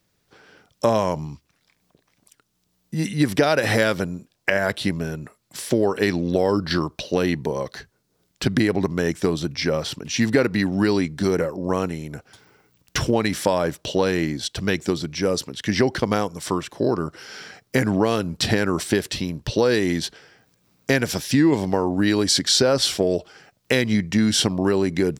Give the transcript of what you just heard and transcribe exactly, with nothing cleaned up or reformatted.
um, y- you've got to have an acumen for a larger playbook to be able to make those adjustments. You've got to be really good at running twenty-five plays to make those adjustments, because you'll come out in the first quarter and run ten or fifteen plays. And if a few of them are really successful and you do some really good